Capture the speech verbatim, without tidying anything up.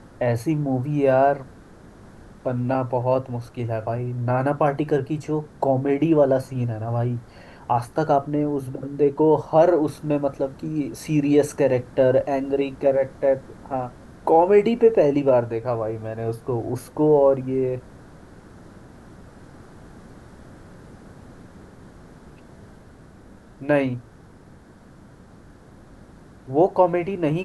ऐसी मूवी यार बनना बहुत मुश्किल है भाई। नाना पाटेकर की जो कॉमेडी वाला सीन है ना भाई, आज तक आपने उस बंदे को हर उसमें मतलब कि सीरियस कैरेक्टर, एंग्री कैरेक्टर, हाँ, कॉमेडी पे पहली बार देखा भाई मैंने उसको उसको और ये। नहीं, वो कॉमेडी नहीं